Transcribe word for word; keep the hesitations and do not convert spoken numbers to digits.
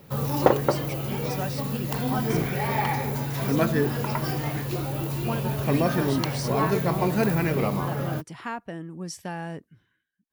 To happen was that